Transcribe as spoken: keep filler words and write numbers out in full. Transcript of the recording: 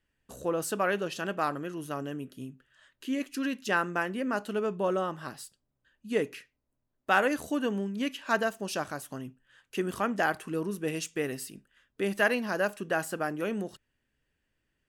خلاصه برای داشتن برنامه روزانه میگیم که یک جوری جمع‌بندی مطالب بالا هم هست. یک، برای خودمون یک هدف مشخص کنیم که میخوایم در طول روز بهش برسیم. بهتره این هدف تو دسته‌بندی‌های مختلف